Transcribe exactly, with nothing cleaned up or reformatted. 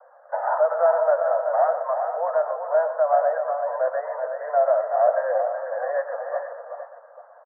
محمودا وانت على يد الملايين الدينارات على